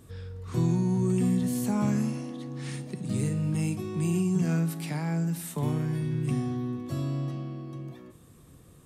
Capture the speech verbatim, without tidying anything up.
Who would have thought that you'd make me love California?